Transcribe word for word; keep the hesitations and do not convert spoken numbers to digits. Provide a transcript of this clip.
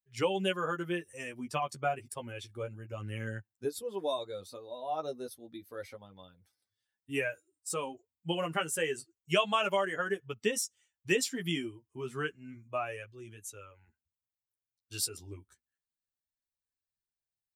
Joel never heard of it, and we talked about it. He told me I should go ahead and read it on there. This was a while ago, so a lot of this will be fresh on my mind. Yeah, so but what I'm trying to say is, y'all might have already heard it, but this this review was written by, I believe it's, um, just says Luke.